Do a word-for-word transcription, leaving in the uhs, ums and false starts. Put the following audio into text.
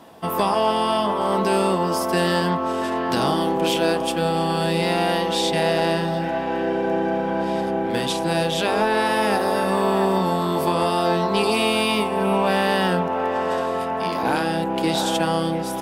Powodu z tym dobrze czuję się. Myślę, że uwolniłem jakieś cząstki.